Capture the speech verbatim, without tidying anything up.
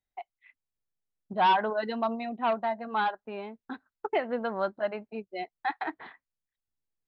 झाड़ू है जो मम्मी उठा उठा के मारती है। ऐसे तो बहुत सारी चीजें हैं।